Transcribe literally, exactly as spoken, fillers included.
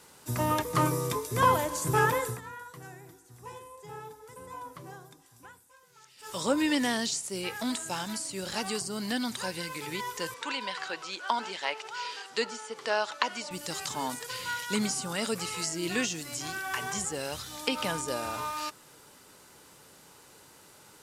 Remue Ménage, c'est Ondes Femmes sur Radio Zone quatre-vingt-treize virgule huit tous les mercredis en direct de dix-sept heures à dix-huit heures trente. L'émission est rediffusée le jeudi à dix heures et quinze heures.